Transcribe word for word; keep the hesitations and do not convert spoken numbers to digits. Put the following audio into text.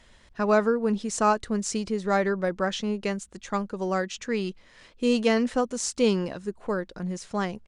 However, when he sought to unseat his rider by brushing against the trunk of a large tree, he again felt the sting of the quirt on his flank.